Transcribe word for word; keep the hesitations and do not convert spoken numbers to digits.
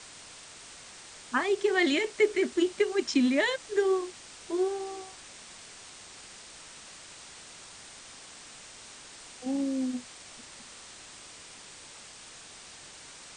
Ay, qué valiente, te fuiste mochileando. Oh, oh.